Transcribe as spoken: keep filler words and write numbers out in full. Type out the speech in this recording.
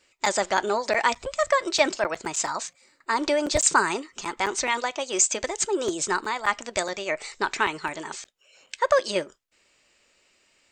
As I've gotten older, I think I've gotten gentler with myself. I'm doing just fine. Can't bounce around like I used to, but that's my knees, not my lack of ability or not trying hard enough. How about you?